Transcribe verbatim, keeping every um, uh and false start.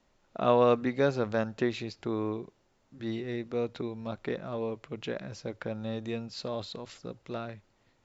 our biggest advantage is to be able to market our project as A Canadian source of supply